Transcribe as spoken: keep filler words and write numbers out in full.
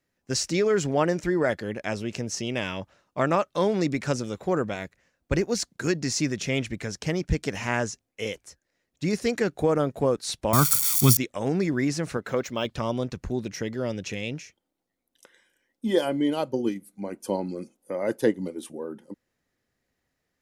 The Steelers' one and three record, as we can see now, are not only because of the quarterback, but it was good to see the change because Kenny Pickett has it. Do you think a quote-unquote spark was the only reason for Coach Mike Tomlin to pull the trigger on the change? Yeah, I mean, I believe Mike Tomlin. Uh, I take him at his word.